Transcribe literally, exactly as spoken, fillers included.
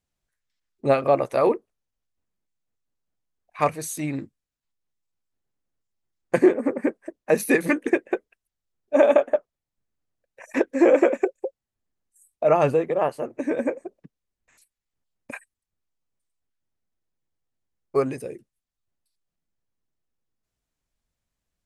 لا غلط. أول حرف السين. استقفل. اروح اذاكر احسن. قول لي طيب.